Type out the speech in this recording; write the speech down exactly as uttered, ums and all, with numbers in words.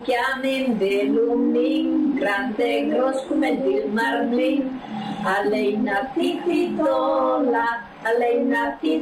Chiamen dell'Umning, grande groß come il Marlin, allein a tititola, allein a